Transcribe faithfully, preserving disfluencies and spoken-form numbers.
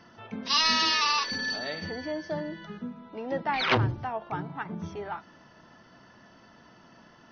陈先生，您的贷款到还款期了。